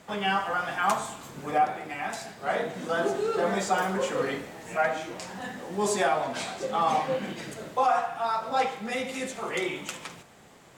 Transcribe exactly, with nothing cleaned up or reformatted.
Out around the house without being asked, right? That's definitely a sign of maturity, right? We'll see how long that lasts. Um, but uh, like many kids her age,